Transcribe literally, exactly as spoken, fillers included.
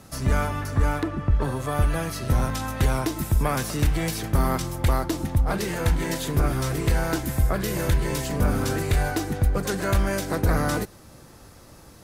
Yeah, yeah, overnight, yeah, yeah. Marty get you back, back. Adia get you Maria, Adia get you Maria. But the Jamaica.